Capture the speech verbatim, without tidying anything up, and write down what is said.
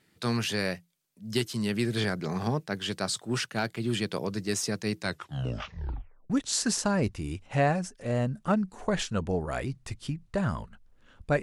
v tom, že deti nevydržia dlho, takže tá skúška, keď už je to od desiatej, tak... Which society has an unquestionable right to keep down?